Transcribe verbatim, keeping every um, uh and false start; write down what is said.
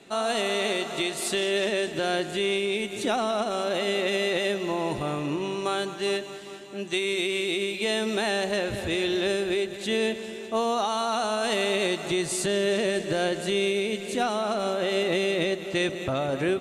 जिस दजी चाहे मुहम्मद दी ये महफिल विच ओ आए जिस दजी चाहे ते पर